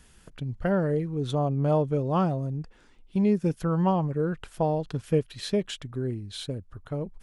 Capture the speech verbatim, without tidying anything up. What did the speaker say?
Captain Perry was on Melville Island, he knew the thermometer to fall to fifty-six degrees, said Procope.